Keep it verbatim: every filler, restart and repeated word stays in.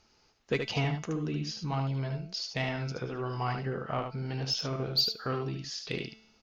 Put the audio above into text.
The Camp Release Monument stands as a reminder of Minnesota's early state.